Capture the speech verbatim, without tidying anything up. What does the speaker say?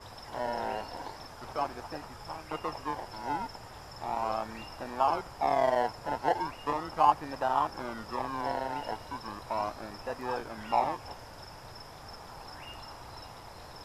Uh, we started essentially time records this week. Um, in light of kind of what we've been talking about in January, excuse me, uh, in February and March,